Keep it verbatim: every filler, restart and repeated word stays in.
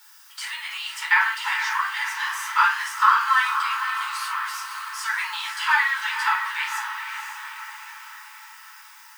opportunity to advertise your business on this online daily news source, serving the entire Lake Tahoe Basin.